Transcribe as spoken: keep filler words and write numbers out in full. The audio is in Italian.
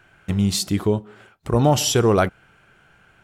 mistico promossero la